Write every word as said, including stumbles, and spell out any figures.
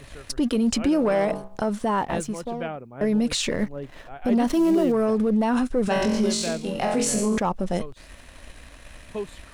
beginning to be aware of that as he swallowed the berry mixture, like, but nothing in the world would now have prevented his drinking every single drop of it.